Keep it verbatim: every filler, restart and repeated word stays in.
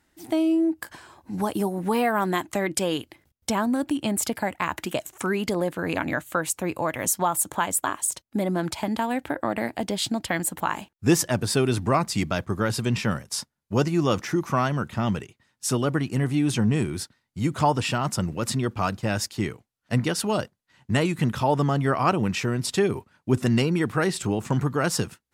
Think what you'll wear on that third date. Download the Instacart app to get free delivery on your first three orders while supplies last. Minimum ten dollars per order. Additional terms apply. This episode is brought to you by Progressive Insurance. Whether you love true crime or comedy, celebrity interviews or news, you call the shots on what's in your podcast queue. And guess what? Now you can call them on your auto insurance too with the Name Your Price tool from Progressive.